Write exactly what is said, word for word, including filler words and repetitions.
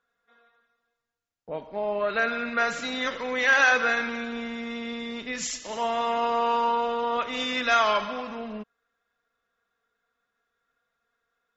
وقال المسيح يا بني إسرائيل اعبدوا